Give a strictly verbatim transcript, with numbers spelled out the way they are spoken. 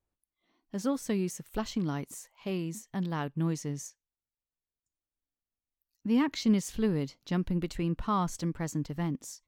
There's also use of flashing lights, haze, and loud noises. The action is fluid, jumping between past and present events.